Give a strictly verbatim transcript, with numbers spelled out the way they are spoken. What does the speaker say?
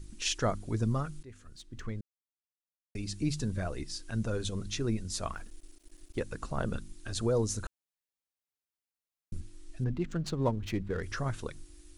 which struck with a marked difference between these eastern valleys and those on the Chilean side. Yet the climate, as well as the and the difference of longitude very trifling,